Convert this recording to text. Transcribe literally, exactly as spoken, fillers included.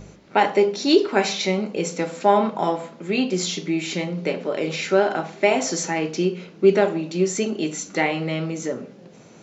But the key question is the form of redistribution that will ensure a fair society without reducing its dynamism.